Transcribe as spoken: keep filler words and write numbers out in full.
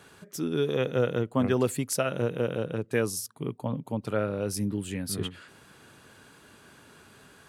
quando Pronto. ele afixa a, a, a tese contra as indulgências. Uhum.